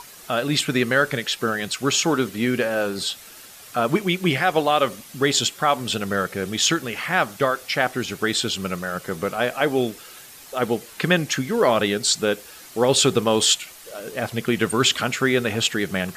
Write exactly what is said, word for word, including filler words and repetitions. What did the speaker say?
uh, at least with the American experience, we're sort of viewed as uh, we, we we have a lot of racist problems in America, and we certainly have dark chapters of racism in America. But I, I will I will commend to your audience that we're also the most uh, ethnically diverse country in the history of mankind.